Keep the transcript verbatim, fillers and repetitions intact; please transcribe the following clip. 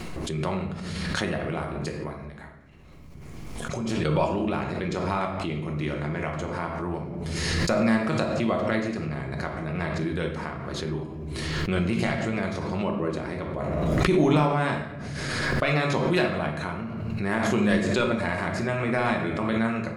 จึงต้องขยายเวลาเป็นเจ็ดวันนะครับคุณเฉลียวบอกลูกหลานที่เป็นเจ้าภาพเพียงคนเดียวนะไม่รับเจ้าภาพร่วมจัดงานก็จัดที่วัดใกล้ที่ทำงานนะครับพนักงานจะได้เดินทางไปสะดวกเงินที่แขกช่วยงานศพทั้งหมดบริจาคให้กับวัดพี่อู๋เล่าว่าไปงานศพผู้ใหญ่มาหลายครั้งนะส่วนใหญ่จะเจอปัญหาหากที่นั่งไม่ได้หรือต้องไปนั่งกับ